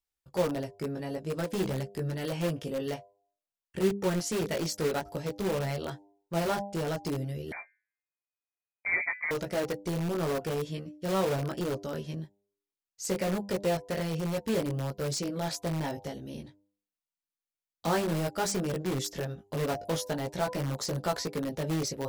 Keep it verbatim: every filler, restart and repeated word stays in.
kolmekymmentä viisikymmentä henkilölle, riippuen siitä istuivatko he tuoleilla vai lattialla tyynyillä. Ilta käytettiin monologeihin ja lauelmailtoihin sekä nukketeattereihin ja pienimuotoisiin lasten näytelmiin. Aino ja Casimir Byström olivat ostaneet rakennuksen kaksikymmentäviisi vuotta